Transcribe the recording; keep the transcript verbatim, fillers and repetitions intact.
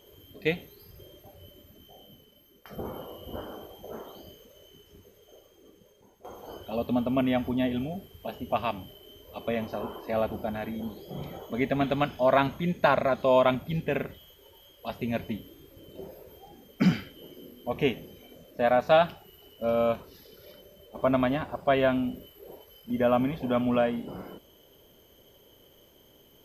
Okay. Kalau teman-teman yang punya ilmu pasti paham apa yang saya lakukan hari ini. Bagi teman-teman orang pintar atau orang pinter pasti ngerti. Oke, saya rasa eh, apa namanya apa yang di dalam ini sudah mulai